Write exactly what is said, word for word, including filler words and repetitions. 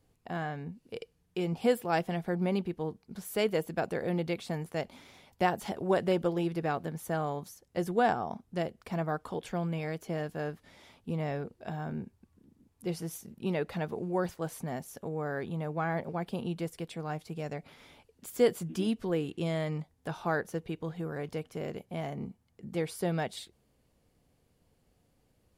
um, in his life, and I've heard many people say this about their own addictions, that that's what they believed about themselves as well, that kind of our cultural narrative of, you know, um, there's this, you know, kind of worthlessness, or, you know, why why can't you just get your life together, it sits deeply in the hearts of people who are addicted, and there's so much